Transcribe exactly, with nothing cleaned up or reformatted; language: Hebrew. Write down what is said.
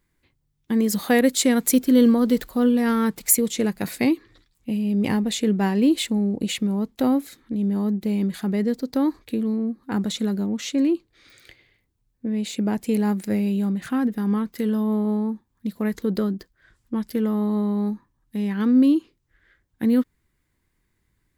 אני זוכרת שרציתי ללמוד את כל הטקסיות של הקפה, מאבא של בעלי, שהוא איש מאוד טוב, אני מאוד מכבדת אותו, כאילו אבא של הגרוש שלי, ושבאתי אליו יום אחד ואמרתי לו, אני קוראת לו דוד, אמרתי לו, עמי, אני